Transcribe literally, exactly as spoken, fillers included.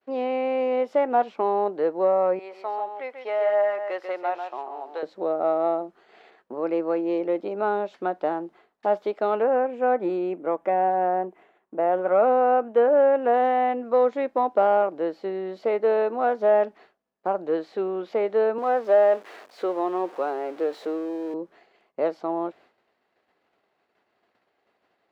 Ces marchands de bois, ils sont plus fiers que ces marchands de soie. Vous les voyez le dimanche matin, astiquant leur jolie brocane. Belle robe de laine, beau jupon par-dessus ces demoiselles, par-dessous ces demoiselles, souvent non point dessous. Elles sont